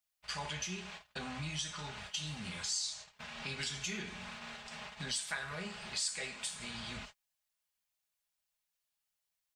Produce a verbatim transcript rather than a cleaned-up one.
prodigy and musical genius. He was a Jew whose family escaped the